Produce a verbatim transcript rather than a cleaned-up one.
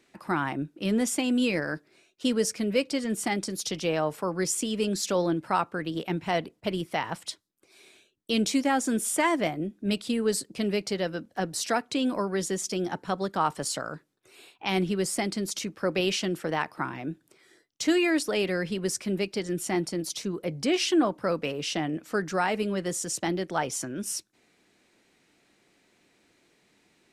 crime, in the same year, he was convicted and sentenced to jail for receiving stolen property and petty theft. In two thousand seven, McHugh was convicted of obstructing or resisting a public officer, and he was sentenced to probation for that crime. Two years later, he was convicted and sentenced to additional probation for driving with a suspended license.